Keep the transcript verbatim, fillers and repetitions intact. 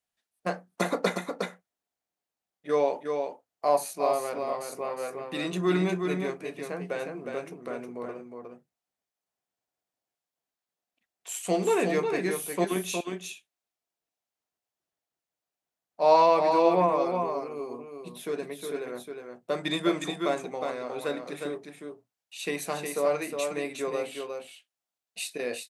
Yo, yo, asla asla vermem, asla vermem. vermem. birinci bölümü birinci bölümü ne diyorsun peki sen? Beğendin mi? Ben çok beğendim bu arada. Bu arada. Sonunda ne diyorsun peki? Sonuç. Sonuç. Aa, bir de o var. Doğru. Hiç söyleme, hiç söyleme. söyleme. Ben birinci bölümü çok beğendim ama ya. Özellikle, özellikle şu şey sahnesi vardı, içmeye gidiyorlar. İşte